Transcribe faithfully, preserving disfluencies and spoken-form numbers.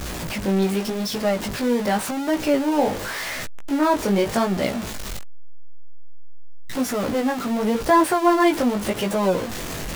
結構水着に着替えてプールで遊んだけど、その後寝たんだよ。そうそう。で、なんかもう絶対遊ばないと思ったけど、